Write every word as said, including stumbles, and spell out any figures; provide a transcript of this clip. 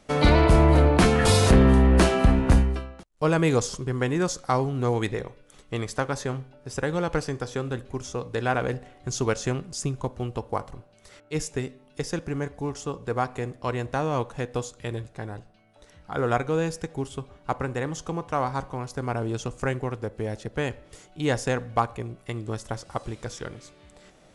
Hola amigos, bienvenidos a un nuevo video. En esta ocasión les traigo la presentación del curso de Laravel en su versión cinco punto cuatro. Este es el primer curso de backend orientado a objetos en el canal. A lo largo de este curso aprenderemos cómo trabajar con este maravilloso framework de P H P y hacer backend en nuestras aplicaciones.